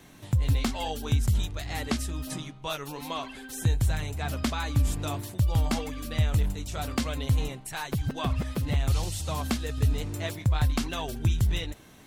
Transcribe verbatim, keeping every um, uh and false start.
And they always keep an attitude till you butter them up. Since I ain't gotta buy you stuff, who gon' hold you down if they try to run in here and tie you up? Now don't start flipping it, everybody know we been